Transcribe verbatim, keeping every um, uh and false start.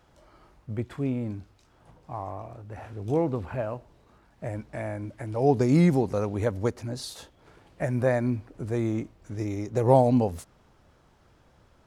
between uh, the, the world of hell and, and, and all the evil that we have witnessed, and then the, the, the realm of